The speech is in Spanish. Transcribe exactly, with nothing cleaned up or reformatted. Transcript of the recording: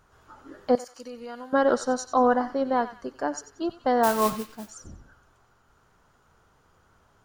Escribió numerosas obras didácticas y pedagógicas.